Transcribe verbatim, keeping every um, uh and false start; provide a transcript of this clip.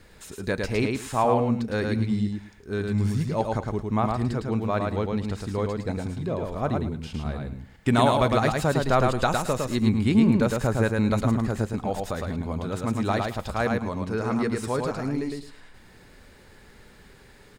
der Tape-Sound äh, irgendwie äh, die Musik auch kaputt macht. Hintergrund war, die wollten nicht, dass die Leute die ganzen Lieder auf Radio mitschneiden. Genau, aber gleichzeitig dadurch, dass das eben ging, dass Kassetten, dass man mit Kassetten aufzeichnen konnte, dass man sie leicht vertreiben konnte, haben wir bis heute eigentlich